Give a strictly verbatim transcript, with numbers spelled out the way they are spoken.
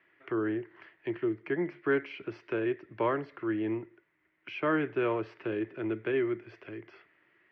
Sudbury include Kingsbridge Estate, Barnes Green, Sharrydale Estate and the Baywood Estate.